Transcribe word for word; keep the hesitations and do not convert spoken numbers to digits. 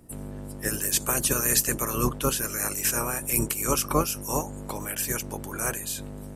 El despacho de este producto se realizaba en quioscos o comercios populares.